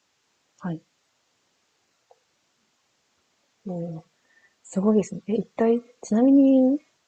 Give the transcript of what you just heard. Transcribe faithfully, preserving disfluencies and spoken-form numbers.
はい。おー、すごいですね。え、一体、ちなみに、